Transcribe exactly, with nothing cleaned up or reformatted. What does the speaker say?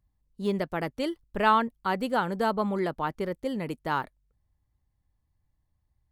இந்த படத்தில் பிரான் அதிக அனுதாபமுள்ள பாத்திரத்தில் நடித்தார்.